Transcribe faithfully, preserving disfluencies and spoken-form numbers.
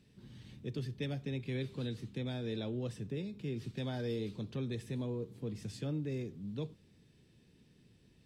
Estos sistemas tienen que ver con el sistema de la U S T, que es el sistema de control de semaforización de dos